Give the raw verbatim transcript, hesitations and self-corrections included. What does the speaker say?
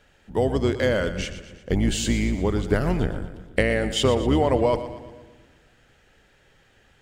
Go over the edge and you see what is down there. And so we want to welcome